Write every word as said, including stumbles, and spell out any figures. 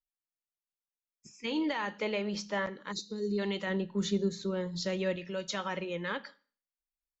Zein da telebistan aspaldi honetan ikusi duzuen saiorik lotsagarrienak?